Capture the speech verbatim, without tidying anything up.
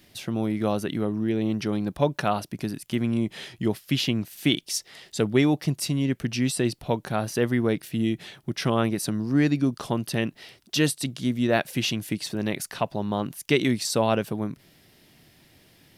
from all you guys that you are really enjoying the podcast because it's giving you your fishing fix. So we will continue to produce these podcasts every week for you. We'll try and get some really good content just to give you that fishing fix for the next couple of months, get you excited for when